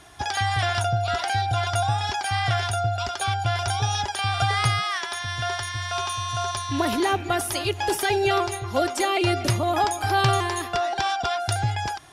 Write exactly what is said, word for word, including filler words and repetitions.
महिला बसेट सैया हो जाए धोखा।